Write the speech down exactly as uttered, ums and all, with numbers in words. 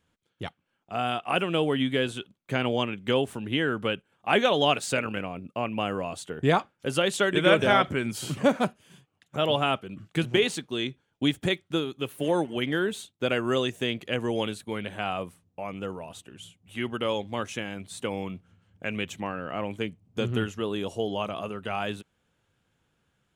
Yeah. Uh, I don't know where you guys kind of wanted to go from here, but I got a lot of centermen on on my roster. Yeah. As I started to yeah, go that down, happens. That'll happen. Because basically, we've picked the, the four wingers that I really think everyone is going to have on their rosters. Huberdeau, Marchand, Stone, and Mitch Marner. I don't think that mm-hmm. there's really a whole lot of other guys.